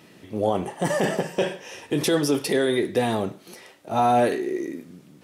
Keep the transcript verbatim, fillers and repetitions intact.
one in terms of tearing it down. Uh,